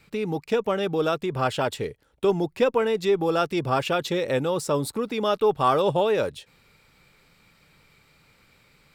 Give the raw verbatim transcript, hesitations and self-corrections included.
તે મુખ્યપણે બોલાતી ભાષા છે તો મુખ્યપણે જે બોલાતી ભાષા છે એનો સંસ્કૃતિમાં તો ફાળો હોય જ